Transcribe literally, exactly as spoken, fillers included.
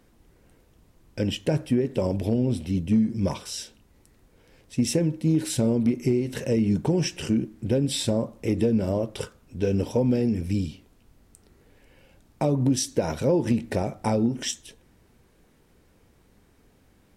Une statuette en bronze dit du Mars. Si cimetière semble être ayant construit d'un sang et d'un âtre d'une romaine vie. Augusta Raurica August